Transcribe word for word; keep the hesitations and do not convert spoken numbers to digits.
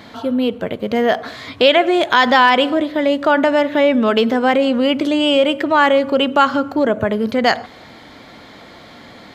ஏற்படுகிறது. எனவே அந்த அறிகுறிகளை கொண்டவர்கள் முடிந்தவரை வீட்டிலேயே இருக்குமாறு குறிப்பாக கூறப்படுகின்றனர்.